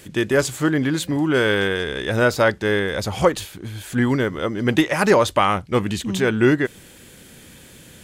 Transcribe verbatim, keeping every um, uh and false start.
Det, det er selvfølgelig en lille smule, jeg havde sagt, altså højt flyvende, men det er det også bare, når vi diskuterer mm. lykke.